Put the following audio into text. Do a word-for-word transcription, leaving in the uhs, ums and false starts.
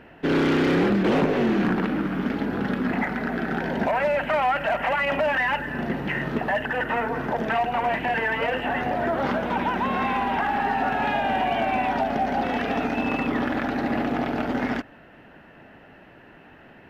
Oh, you saw it, a flying burnout. That's good for building the west areas.